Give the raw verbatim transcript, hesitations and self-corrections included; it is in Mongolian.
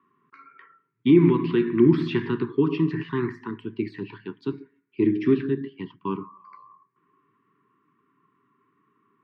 Ийм бодлогыг нүүрс шатаадаг хуучин цахилгаан станцуудыг солих явцад хэрэгжүүлэхэд хялбар.